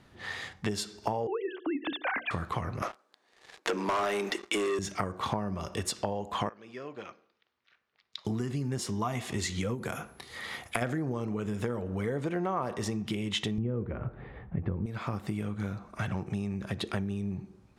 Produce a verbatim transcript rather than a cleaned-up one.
This always leads us back to our karma. The mind is our karma. It's all karma yoga. Living this life is yoga. Everyone, whether they're aware of it or not, is engaged in yoga. I don't mean hatha yoga. I don't mean, I, I mean